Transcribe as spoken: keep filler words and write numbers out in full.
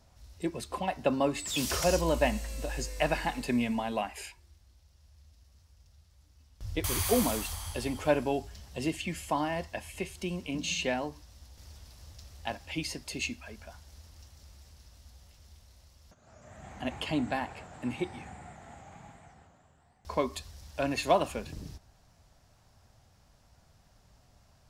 It was quite the most incredible event that has ever happened to me in my life. It was almost as incredible as if you fired a fifteen inch shell at a piece of tissue paper and it came back and hit you. Quote Ernest Rutherford.